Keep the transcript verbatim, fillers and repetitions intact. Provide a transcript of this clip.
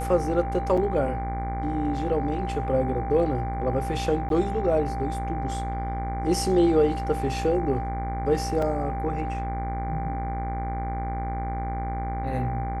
fazer até tal lugar. E geralmente a praia grandona, ela vai fechar em dois lugares, dois tubos. Esse meio aí que tá fechando vai ser a corrente. É.